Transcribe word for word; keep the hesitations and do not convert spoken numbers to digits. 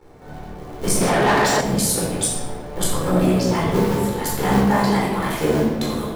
Desear hablar hasta mis sueños, los colores, la luz, las plantas, la decoración, todo.